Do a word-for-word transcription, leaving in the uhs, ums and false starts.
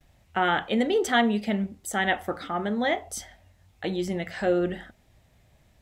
Uh, in the meantime, you can sign up for Common Lit uh, using the code